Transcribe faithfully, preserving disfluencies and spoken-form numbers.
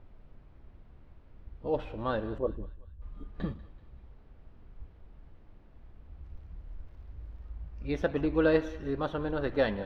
Oh, su madre, qué fuerte. ¿Y esa película es eh, más o menos de qué año?